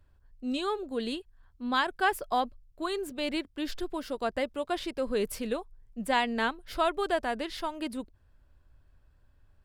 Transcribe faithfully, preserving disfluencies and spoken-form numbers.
নিয়মগুলি Marcus of কুইন্সবেরির পৃষ্ঠপোষকতায় প্রকাশিত হয়েছিল, যার নাম সর্বদা তাদের সঙ্গে যুক্ত।